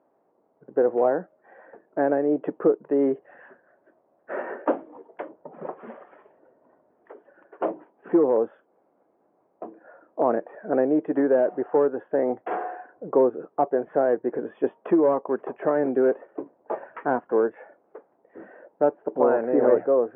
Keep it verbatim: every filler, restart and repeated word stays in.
a bit of wire, and I need to put the fuel hose on it, and I need to do that before this thing goes up inside because it's just too awkward to try and do it afterwards. That's the plan. We'll see anyway. How it goes.